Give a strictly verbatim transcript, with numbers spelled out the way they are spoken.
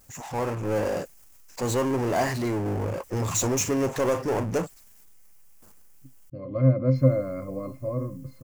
في حوار آه، تظلم الاهلي و- وما خصموش منه الثلاث نقط ده. والله يا باشا، هو الحوار بس